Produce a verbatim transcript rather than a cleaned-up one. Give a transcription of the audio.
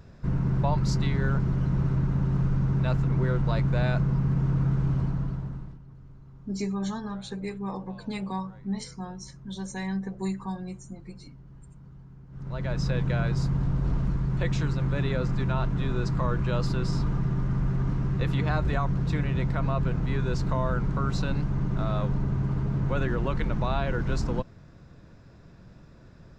bump steer, nothing weird like that. Dziwożona przebiegła obok niego, myśląc, że zajęty bójką nic nie widzi. Like I said, guys, pictures and videos do not do this car justice. If you have the opportunity to come up and view this car in person, uh, whether you're looking to buy it or just to look